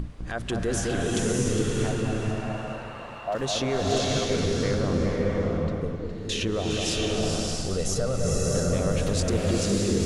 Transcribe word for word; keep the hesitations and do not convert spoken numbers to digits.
After this, he returned to Ardashir and Pharaoh to Shiraz, where they celebrated their marriage festivities.